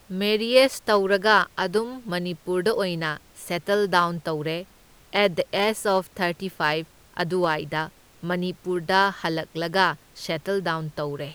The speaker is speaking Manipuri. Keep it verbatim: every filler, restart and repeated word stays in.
ꯃꯦꯔꯤꯌꯦꯖ ꯇꯧꯔꯒ ꯑꯗꯨꯝ ꯃꯅꯤꯄꯨꯔꯗ ꯑꯣꯏꯅ ꯁꯦꯇꯜ ꯗꯥꯎꯟ ꯇꯧꯔꯦ, at the age of thirty five ꯑꯗꯨꯋꯥꯏꯗ ꯃꯅꯤꯄꯨꯔꯗ ꯍꯜꯂꯛꯂꯒ ꯁꯦꯇꯜ ꯗꯥꯎꯟ ꯇꯧꯔꯦ꯫